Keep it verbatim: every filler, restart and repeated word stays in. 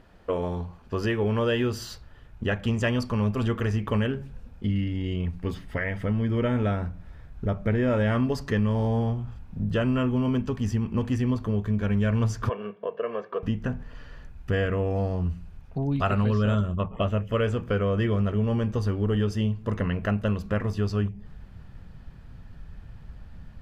Pero, pues digo, uno de ellos ya quince años con nosotros, yo crecí con él y pues fue, fue muy dura la, la pérdida de ambos, que no, ya en algún momento quisimos, no quisimos como que encariñarnos con otra mascotita, pero Uy, para qué no volver a, pesar. a pasar por eso, pero digo, en algún momento seguro yo sí, porque me encantan los perros, yo soy